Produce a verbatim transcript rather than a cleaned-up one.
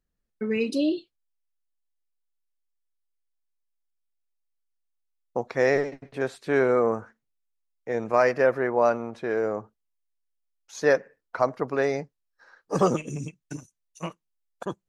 Ready? Okay, just to invite everyone to sit comfortably.